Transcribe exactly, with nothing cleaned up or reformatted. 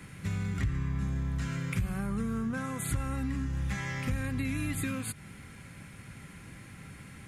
Caramel sun, candies you'll